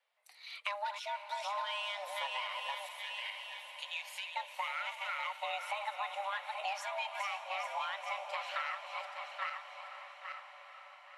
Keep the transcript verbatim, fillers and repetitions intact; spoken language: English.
And what's your plan for that? Can you think of that? Can you think of what you want? Isn't it that you want them to have?